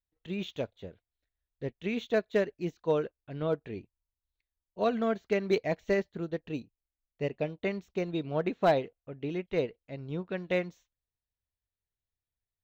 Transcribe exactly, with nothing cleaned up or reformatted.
tree structure. The tree structure is called a node tree. All nodes can be accessed through the tree. Their contents can be modified or deleted, and new contents